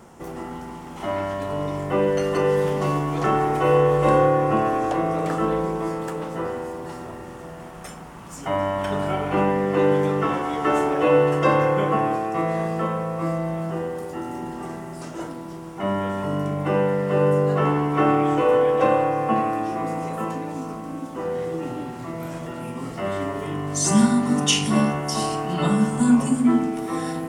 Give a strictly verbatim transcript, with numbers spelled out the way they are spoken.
Замолчать молодым